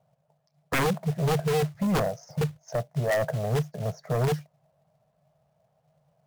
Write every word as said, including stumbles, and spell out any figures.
"It literally feels," said the alchemist in a strange